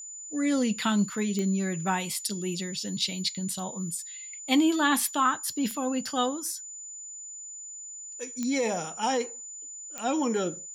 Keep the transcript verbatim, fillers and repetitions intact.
really concrete in your advice to leaders and change consultants. Any last thoughts before we close? Yeah, I I want to